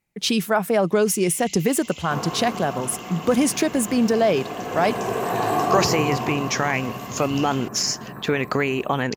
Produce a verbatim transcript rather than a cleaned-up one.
Chief Rafael Grossi is set to visit the plant to check levels, but his trip has been delayed, right? Grossi has been trying for months to agree on an